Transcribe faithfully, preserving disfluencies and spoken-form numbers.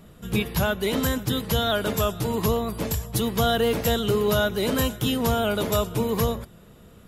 बिठा देना जुगाड़ बाबू हो, जुबारे कलुआ देना किवाड़ बाबू हो।